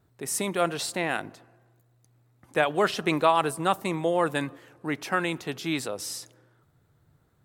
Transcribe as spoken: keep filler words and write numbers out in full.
They seem to understand that worshiping God is nothing more than returning to Jesus.